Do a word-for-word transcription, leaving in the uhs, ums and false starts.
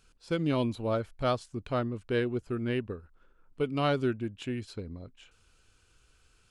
Simeon's wife passed the time of day with her neighbor, but neither did she say much.